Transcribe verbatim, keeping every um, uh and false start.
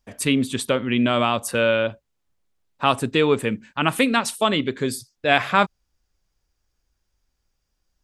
teams just don't really know how to how to deal with him. And I think that's funny because there have